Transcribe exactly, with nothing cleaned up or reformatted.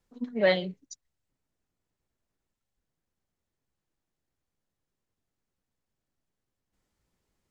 Muito bem.